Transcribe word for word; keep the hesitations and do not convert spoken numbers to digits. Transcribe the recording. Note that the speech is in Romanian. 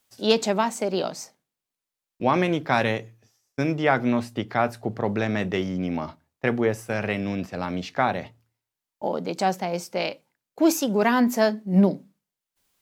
E ceva serios. Oamenii care sunt diagnosticați cu probleme de inimă trebuie să renunțe la mișcare? O, deci asta este cu siguranță nu.